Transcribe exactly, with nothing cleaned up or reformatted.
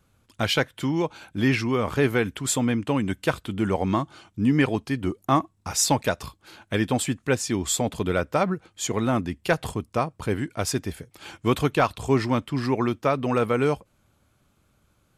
À chaque tour, les joueurs révèlent tous en même temps une carte de leur main numérotée de un à cent quatre. Elle est ensuite placée au centre de la table sur l'un des quatre tas prévus à cet effet. Votre carte rejoint toujours le tas dont la valeur